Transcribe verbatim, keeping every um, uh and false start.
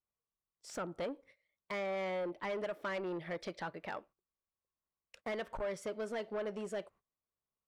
something, and I ended up finding her TikTok account. And of course, it was like one of these like